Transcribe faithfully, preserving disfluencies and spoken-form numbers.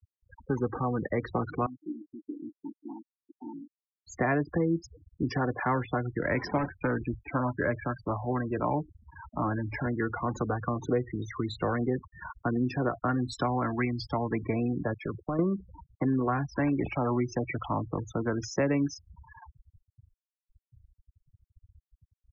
There's a problem with Xbox Live. Status page, you try to power cycle your Xbox, so just turn off your Xbox by holding it off, uh, and then turn your console back on, so basically just restarting it. And then you try to uninstall and reinstall the game that you're playing. And the last thing is try to reset your console. So go to settings,